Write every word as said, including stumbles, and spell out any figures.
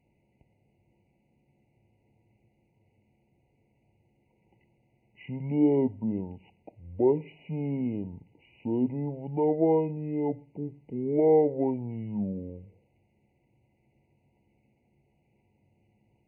Челябинск, бассейн, соревнования по плаванию.